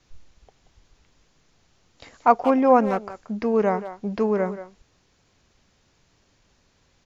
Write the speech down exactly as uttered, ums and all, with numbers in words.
акуленок дура дура